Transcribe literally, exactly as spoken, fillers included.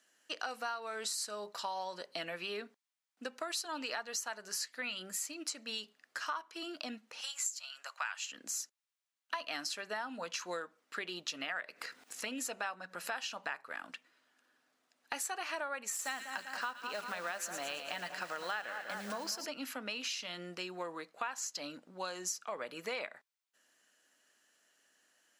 of our so-called interview, the person on the other side of the screen seemed to be copying and pasting the questions. I answered them, which were pretty generic, things about my professional background. I said I had already sent a copy of my resume and a cover letter, and most of the information they were requesting was already there.